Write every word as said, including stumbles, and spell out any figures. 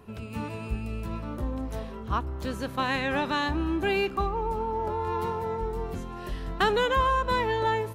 Hot as the fire of Ambry coals, and an